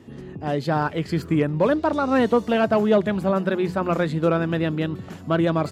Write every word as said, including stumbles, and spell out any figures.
eh, ja existien. Volem parlar de tot plegat avui al temps de l'entrevista amb la regidora de Medi Ambient, Maria Marçal.